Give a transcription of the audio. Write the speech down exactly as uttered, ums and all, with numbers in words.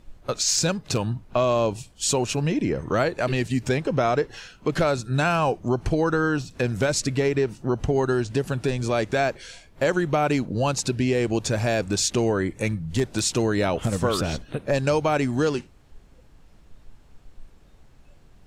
a symptom of social media, right? I mean, if you think about it, because now reporters, investigative reporters, different things like that, everybody wants to be able to have the story and get the story out one hundred percent first. And nobody really